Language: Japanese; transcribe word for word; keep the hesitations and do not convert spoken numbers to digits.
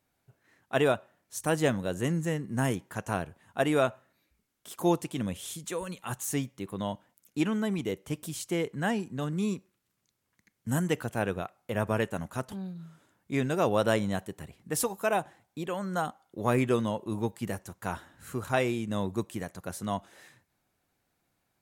あるいはスタジアムが全然ないカタール、あるいは気候的にも非常に暑いっていう、このいろんな意味で適してないのに、なんでカタールが選ばれたのかというのが話題になってたり、でそこからいろんな賄賂の動きだとか腐敗の動きだとか、その